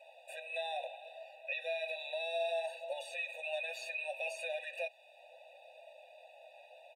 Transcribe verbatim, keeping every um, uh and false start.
في النار. عباد الله، أوصيكم ونفسي المقصرة بتقوى